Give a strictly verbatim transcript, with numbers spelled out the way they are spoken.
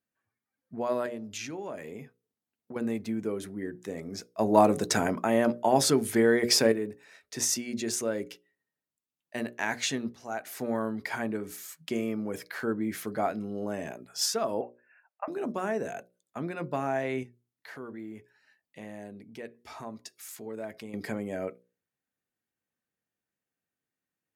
while I enjoy when they do those weird things a lot of the time, I am also very excited to see just like an action platform kind of game with Kirby Forgotten Land. So I'm going to buy that. I'm going to buy Kirby and get pumped for that game coming out.